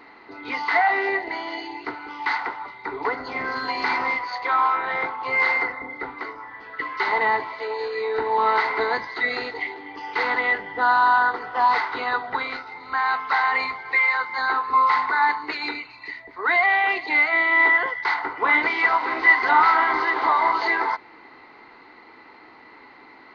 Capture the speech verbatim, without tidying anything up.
You save me, when you leave it's gone again. Then I see you on the street, in his arms I get weak. My body fails to move my knees, praying. When he opens his arms and holds you